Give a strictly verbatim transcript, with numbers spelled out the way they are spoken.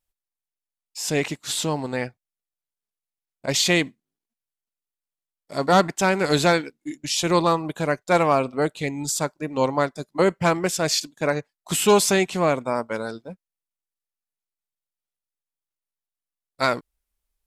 Saiki Kusuo mu ne? Ya şey abi bir tane özel güçleri olan bir karakter vardı. Böyle kendini saklayıp normal takım. Böyle pembe saçlı bir karakter. Kusuo Saiki vardı abi herhalde. Ha,